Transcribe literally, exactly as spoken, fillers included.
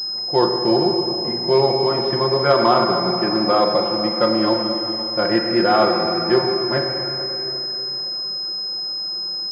cortou e colocou em cima do gramado, porque não dava para subir caminhão para retirá-lo, entendeu? Mas